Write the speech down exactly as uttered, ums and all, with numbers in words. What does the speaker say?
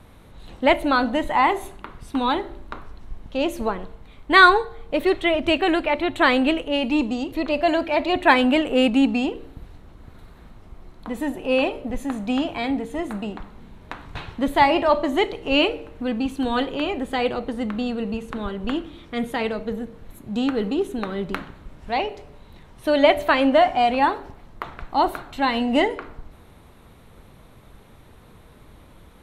Let's mark this as small case one. Now, if you take a look at your triangle A D B, if you take a look at your triangle A D B, this is A, this is D and this is B. The side opposite A will be small a, the side opposite B will be small b, and side opposite D will be small d, right? So, let's find the area of triangle